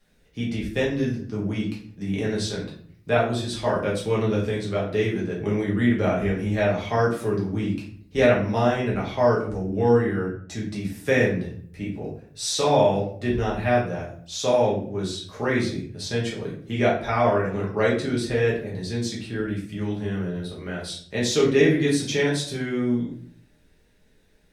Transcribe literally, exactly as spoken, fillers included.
He defended the weak, the innocent. That was his heart. That's one of the things about David, that when we read about him, he had a heart for the weak. He had a mind and a heart of a warrior to defend people. Saul did not have that. Saul was crazy, essentially. He got power and it went right to his head, and his insecurity fueled him and is a mess. And so David gets a chance to